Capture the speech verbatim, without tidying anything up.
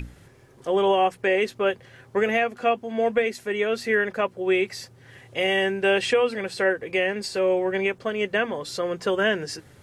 a little off base, but we're going to have a couple more bass videos here in a couple weeks, and uh, shows are going to start again, so we're going to get plenty of demos. So until then, this is